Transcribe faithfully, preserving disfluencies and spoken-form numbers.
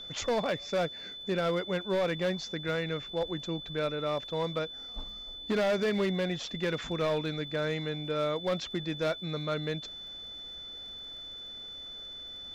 try. So, you know, it went right against the grain of what we talked about at half time. But, you know, then we managed to get a foothold in the game. And uh, once we did that and the momentum